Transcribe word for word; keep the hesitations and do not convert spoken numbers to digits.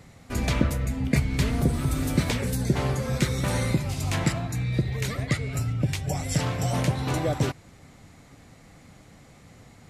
got the